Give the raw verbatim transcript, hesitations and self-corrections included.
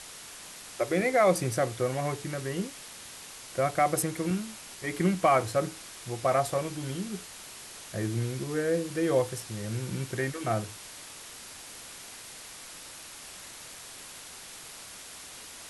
tá bem legal, assim, sabe? Tô numa rotina bem. Então acaba assim que eu não, meio que não paro, sabe? Vou parar só no domingo. Aí domingo é day off, assim, eu não, não treino nada.